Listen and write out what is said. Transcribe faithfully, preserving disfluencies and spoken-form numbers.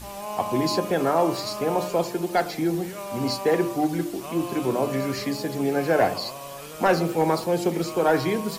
A Polícia Penal, o Sistema Socioeducativo, Ministério Público e o Tribunal de Justiça de Minas Gerais. Mais informações sobre os foragidos